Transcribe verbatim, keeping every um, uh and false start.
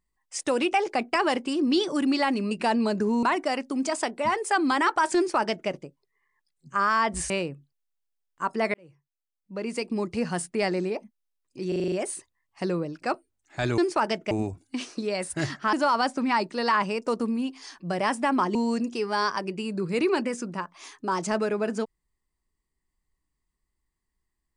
Storytel कट्ट्यावरती मी उर्मिला निम्मिकांमधू माळकर तुमच्या सगळ्यांचं मनापासून स्वागत करते. आज हे आपल्याकडे बरीच एक मोठी हस्ती आलेली आहे. Yes, hello, welcome. हॅलो, स्वागत कर. येस, हा जो आवाज तुम्ही ऐकलेला आहे तो तुम्ही बऱ्याचदा मालून किंवा अगदी दुहेरीमध्ये सुद्धा माझ्या बरोबर जो